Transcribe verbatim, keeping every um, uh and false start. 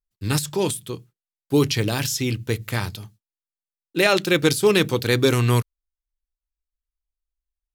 nascosto, può celarsi il peccato. Le altre persone potrebbero non